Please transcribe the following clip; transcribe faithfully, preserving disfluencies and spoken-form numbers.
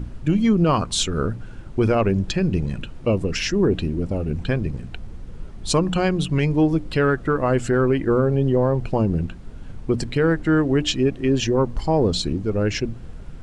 Do you not, sir, without intending it, of a surety without intending it, sometimes mingle the character I fairly earn in your employment with the character which it is your policy that I should